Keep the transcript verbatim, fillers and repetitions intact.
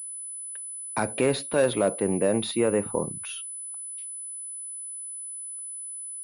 Aquesta és la tendència de fons.